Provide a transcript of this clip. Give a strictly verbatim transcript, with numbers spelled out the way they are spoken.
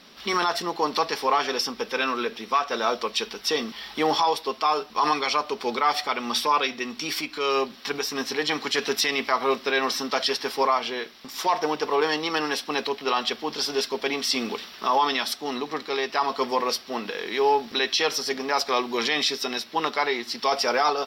Nimeni n-a ținut cont, toate forajele sunt pe terenurile private ale altor cetățeni. E un haos total. Am angajat topografi care măsoară, identifică, trebuie să ne înțelegem cu cetățenii pe acolo terenuri sunt aceste foraje. Foarte multe probleme, nimeni nu ne spune totul de la început, trebuie să descoperim singuri. Oamenii ascund lucruri că le e teamă că vor răspunde. Eu le cer să se gândească la Lugojeni și să ne spună care e situația reală.